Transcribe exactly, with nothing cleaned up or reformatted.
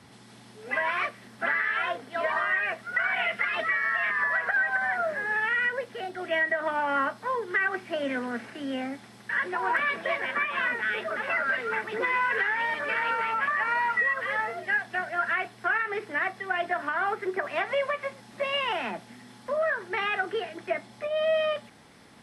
Let's ride your motorcycle! Uh, we can't go down the hall. Oh, Mouse Hater will see us. I'm no, no, no, I promise not to ride the halls until everyone is